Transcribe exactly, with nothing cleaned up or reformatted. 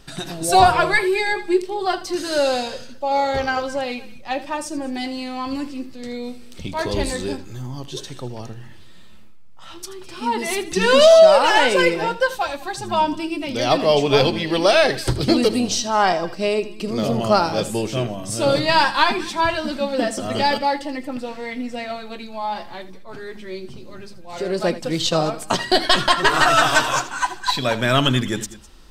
So uh, we're here. We pulled up to the bar, and I was like, I passed him a menu. I'm looking through. He Bartender closes it. No, I'll just take a water. Oh my god, hey, dude! I was like, what the fuck? First of all, I'm thinking that the you're alcohol would help you relax. He was being shy, okay? Give him no, some class. That's bullshit. Come on, so yeah, I try to look over that. So the guy bartender comes over and he's like, "Oh, what do you want?" I order a drink. He orders water. She orders like, like three shots. She like, man, I'm gonna need to get.